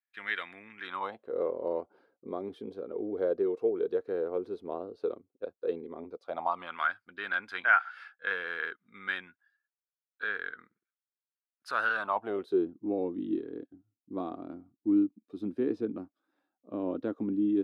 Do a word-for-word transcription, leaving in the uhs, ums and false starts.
kilometer om ugen lige nu, ikke? Og, og mange synes, at uh, her, det er utroligt, at jeg kan holde til så meget, selvom ja, der er egentlig mange, der træner meget mere end mig, men det er en anden ting. Ja. Øh, men øh, så havde jeg en oplevelse, hvor vi øh, var ude på sådan et feriecenter, og der kunne man lige